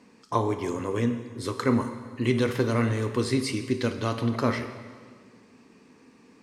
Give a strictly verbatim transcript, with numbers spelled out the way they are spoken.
Аудіоновин, зокрема, лідер федеральної опозиції Пітер Даттон каже: